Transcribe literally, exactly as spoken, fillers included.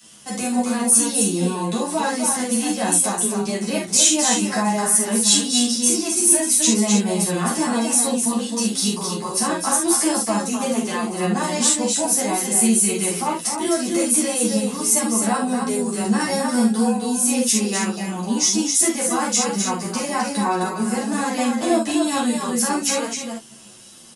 democrației în Moldova, restabilirea statului de drept și eradicarea sărăciei, sintezizând cele menționate analistul politic Igor Boțan, a spus că partidele de la guvernare își propun să realizeze, de fapt, prioritățile incluse în programul de guvernare în două mii zece, iar comuniștii se debage de la puterea actuală a guvernare. În opinia lui Boțan,